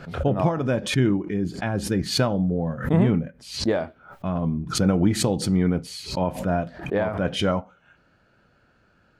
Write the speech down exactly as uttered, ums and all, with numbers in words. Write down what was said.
Well, not. part of that too is as they sell more mm-hmm. units. Yeah. Because um, I know we sold some units off that yeah. off that show.